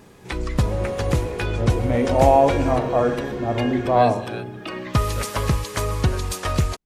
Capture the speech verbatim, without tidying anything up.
May all in our hearts not only bow